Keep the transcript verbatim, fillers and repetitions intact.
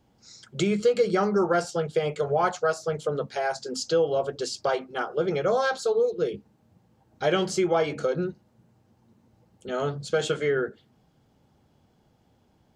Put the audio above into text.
Do you think a younger wrestling fan can watch wrestling from the past and still love it despite not living it? Oh, absolutely. I don't see why you couldn't. You know, especially if you're